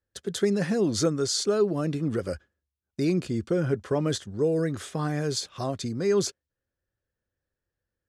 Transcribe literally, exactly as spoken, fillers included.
between the hills and the slow-winding river. The innkeeper had promised roaring fires, hearty meals,